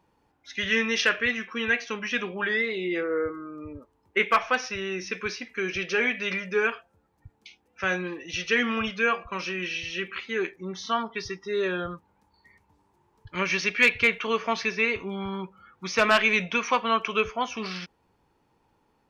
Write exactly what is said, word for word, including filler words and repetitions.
Parce qu'il y a une échappée, du coup, il y en a qui sont obligés de rouler. Et, euh, et parfois, c'est possible que j'ai déjà eu des leaders. Enfin, j'ai déjà eu mon leader quand j'ai pris... Euh, il me semble que c'était... Euh, je sais plus avec quel Tour de France c'était. Où, où ça m'est arrivé deux fois pendant le Tour de France. Où je,